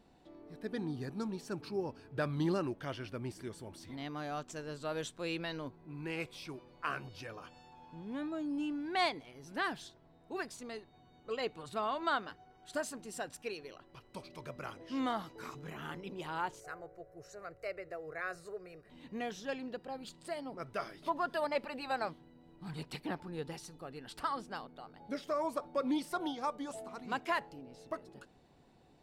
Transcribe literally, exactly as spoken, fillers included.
Ja tebe nijednom nisam čuo da Milanu kažeš da misli o svom sinu. Nemoj oca da zoveš po imenu. Neću, Anđela. Nemoj ni mene, znaš. Uvek si me lepo zvao mama. Šta sam ti sad skrivila? Pa to što ga braniš. Ma, kao branim, ja samo pokušavam tebe da urazumim. Ne želim da praviš scenu. Ma daj. Pogotovo ne pred Ivanom. On je tek napunio deset godina. Šta on zna o tome? Da šta on zna? Pa nisam ni ja bio stariji. Ma kad ti nisi? Pa...